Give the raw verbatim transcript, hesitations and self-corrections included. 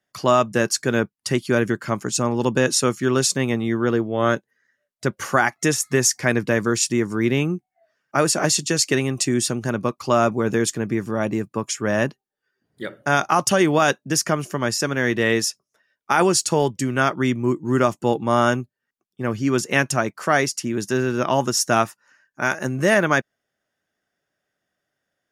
club that's going to take you out of your comfort zone a little bit. So if you're listening and you really want to practice this kind of diversity of reading, I was I suggest getting into some kind of book club where there's going to be a variety of books read. Yep. Uh, I'll tell you what, this comes from my seminary days. I was told, do not read Mu- Rudolf Bultmann. You know, he was anti-Christ. He was da, da, da, all this stuff. Uh, and then in my